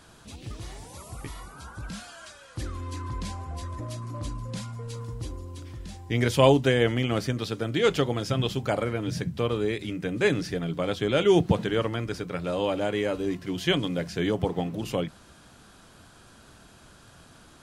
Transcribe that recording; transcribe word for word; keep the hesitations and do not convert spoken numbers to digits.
Ingresó a U T E en mil novecientos setenta y ocho, comenzando su carrera en el sector de intendencia en el Palacio de la Luz. Posteriormente se trasladó al área de distribución, donde accedió por concurso al